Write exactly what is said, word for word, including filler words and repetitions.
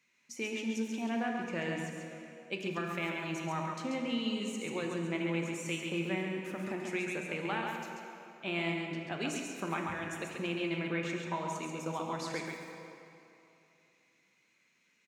Associations of Canada because it gave our families more opportunities. It was in many ways a safe haven from countries that they left. And at least for my parents, the Canadian immigration policy was a lot more strict